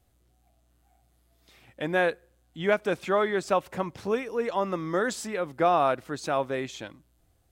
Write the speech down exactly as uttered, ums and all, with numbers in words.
And that you have to throw yourself completely on the mercy of God for salvation.